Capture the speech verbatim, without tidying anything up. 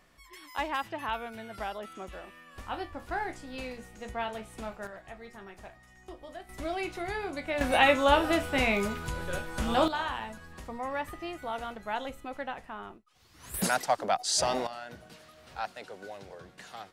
I have to have them in the Bradley smoker. I would prefer to use the Bradley smoker every time I cook. Well, that's really true because I love this thing. Okay. No lie. For more recipes, log on to bradley smoker dot com. When I talk about Sunline, I think of one word, confidence.